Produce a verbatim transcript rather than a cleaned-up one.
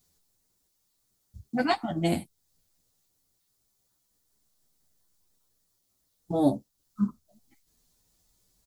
長いわね。もう。